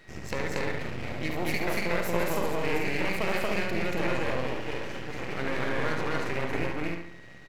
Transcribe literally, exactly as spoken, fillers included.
certo? E vou ficar com essa leitura, vou fazer essa leitura dela.